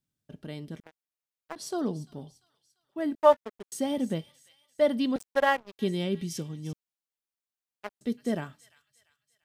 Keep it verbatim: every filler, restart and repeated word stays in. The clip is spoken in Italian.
per prenderlo, ma solo un po', quel poco che serve per dimostrargli che ne hai bisogno. Aspetterà.